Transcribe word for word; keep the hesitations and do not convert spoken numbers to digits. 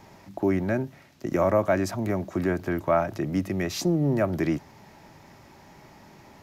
갖고 있는 여러 가지 성경 구절들과 이제 믿음의 신념들이